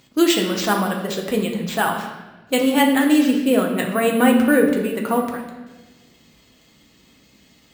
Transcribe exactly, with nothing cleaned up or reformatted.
Lucian was somewhat of this opinion himself, yet he had an uneasy feeling that Ray might prove to be the culprit.